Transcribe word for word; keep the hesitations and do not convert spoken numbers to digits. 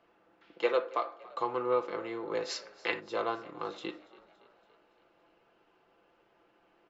Gallop Park, Commonwealth Avenue West and Jalan Masjid.